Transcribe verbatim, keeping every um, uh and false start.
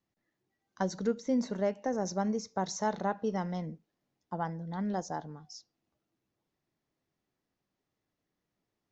Els grups d'insurrectes es van dispersar ràpidament, abandonant les armes.